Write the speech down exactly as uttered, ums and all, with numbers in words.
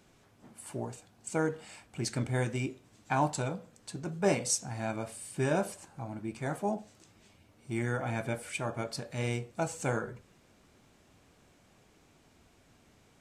fourth, third. Please compare the alto to the bass. I have a fifth. I want to be careful. Here I have F sharp up to A, a third.